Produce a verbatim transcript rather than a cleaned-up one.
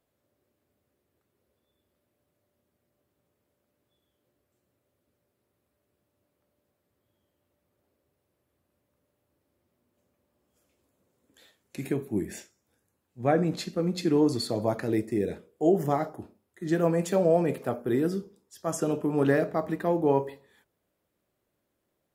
O que que eu pus? Vai mentir para mentiroso, sua vaca leiteira. Ou vácuo, que geralmente é um homem que está preso, se passando por mulher para aplicar o golpe.